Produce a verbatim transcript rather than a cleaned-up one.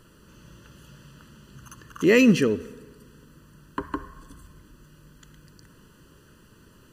The angel